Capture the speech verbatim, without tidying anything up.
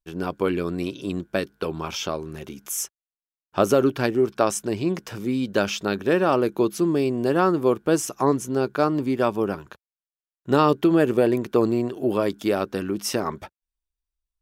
Նապոլեոնի ինպետտո մարշալներից։ հազար ութ հարյուր տասնհինգ թվի դաշնագրերը ալեկոծում էին նրան որպես անձնական վիրավորանք։ Նա ատում էր Վելինգտոնին ուղղակի ատելությամբ։